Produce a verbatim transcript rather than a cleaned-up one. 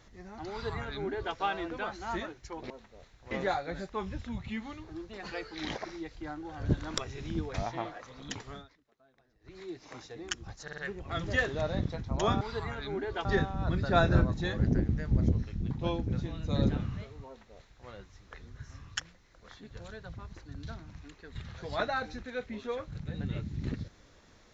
Muda udah dapanin dah. Iya, guys, tom je suki pun. Nanti yang kayak pemutri ya kiangu harus dalam bajari, wajib bajari. Bajari spesialnya. Amjad. Muda dia udah dapat. Mana cara macam? Tom cinta. Ini kore dapat senenda. Cuma ada arti tega pisau.